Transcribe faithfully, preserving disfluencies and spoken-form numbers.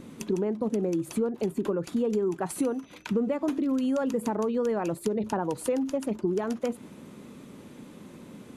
instrumentos de medición en psicología y educación, donde ha contribuido al desarrollo de evaluaciones para docentes, estudiantes,